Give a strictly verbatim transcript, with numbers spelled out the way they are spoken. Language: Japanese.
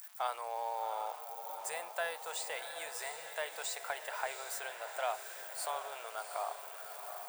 あのー、全体として イーユー 全体として借りて配分するんだったらその分のなんか